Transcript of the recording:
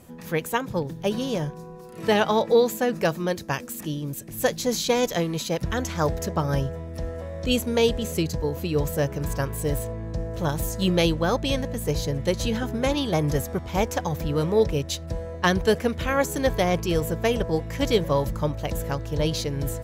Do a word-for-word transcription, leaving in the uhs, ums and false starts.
for example, a year. There are also government-backed schemes, such as shared ownership and Help to Buy. These may be suitable for your circumstances. Plus, you may well be in the position that you have many lenders prepared to offer you a mortgage, and the comparison of their deals available could involve complex calculations.